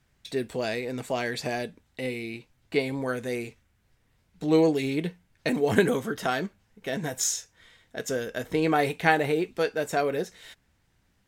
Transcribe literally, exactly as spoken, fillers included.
did play, and the Flyers had a game where they blew a lead and won in overtime. Again, that's that's a, a theme I kind of hate, but that's how it is.